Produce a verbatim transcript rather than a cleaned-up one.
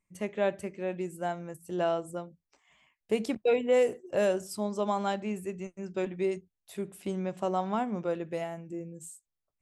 Tekrar tekrar izlenmesi lazım. Peki böyle e, son zamanlarda izlediğiniz böyle bir Türk filmi falan var mı böyle beğendiğiniz?